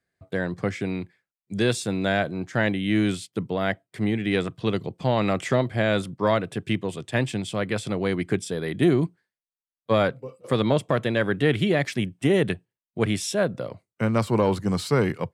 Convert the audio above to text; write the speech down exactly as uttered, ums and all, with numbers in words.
there and pushing this and that and trying to use the black community as a political pawn. Now, Trump has brought it to people's attention, so I guess in a way we could say they do. But for the most part, they never did. He actually did what he said, though. And that's what I was going to say.